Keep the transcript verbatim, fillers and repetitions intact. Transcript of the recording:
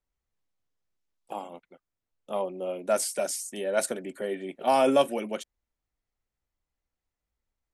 Oh no. Oh no, that's that's yeah, that's gonna be crazy. Oh, I love wa watching